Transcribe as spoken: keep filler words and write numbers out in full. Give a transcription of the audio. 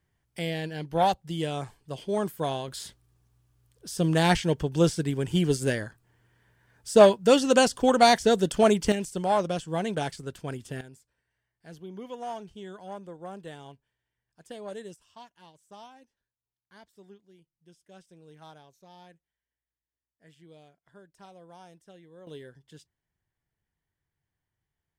and, and brought the uh, the Horned Frogs some national publicity when he was there. So those are the best quarterbacks of the twenty tens. Some are the best running backs of the twenty tens. As we move along here on the rundown, I tell you what, it is hot outside. Absolutely disgustingly hot outside. As you uh, heard Tyler Ryan tell you earlier, just